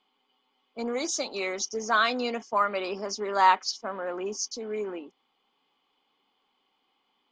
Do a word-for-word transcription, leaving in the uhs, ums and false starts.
In recent years, design uniformity has relaxed from release to release.